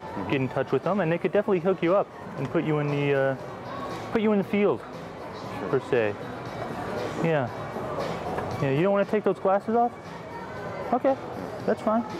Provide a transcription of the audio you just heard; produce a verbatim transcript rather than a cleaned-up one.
mm-hmm. get in touch with them, and they could definitely hook you up and put you in the uh, put you in the field, sure. per se. Yeah. Yeah. You don't want to take those glasses off? Okay, that's fine.